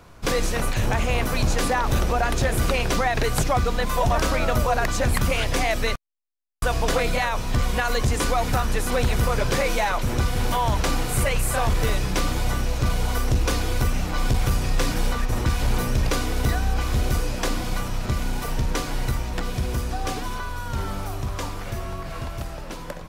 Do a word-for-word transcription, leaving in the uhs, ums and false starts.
A hand reaches out, but I just can't grab it. Struggling for my freedom, but I just can't have it. Up a way out. Knowledge is wealth, I'm just waiting for the payout. Uh, say something.